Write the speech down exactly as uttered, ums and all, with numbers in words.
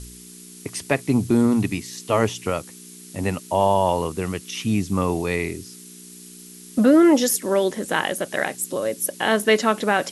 expecting Boone to be starstruck and in all of their machismo ways. Boone just rolled his eyes at their exploits as they talked about